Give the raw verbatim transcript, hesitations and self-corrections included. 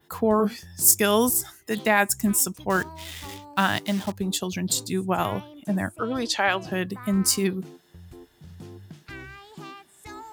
core skills that dads can support uh, in helping children to do well in their early childhood into